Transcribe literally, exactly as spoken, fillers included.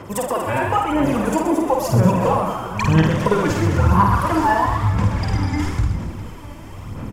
무조건 속밥 있는 집은 무조건 속밥 시켜요. 음, 토백을 시키는 거야. 아, 그런가요?